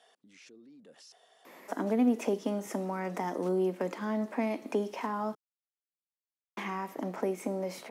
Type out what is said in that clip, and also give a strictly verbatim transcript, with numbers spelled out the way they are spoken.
You shall lead us. I'm going to be taking some more of that Louis Vuitton print decal half and placing the strip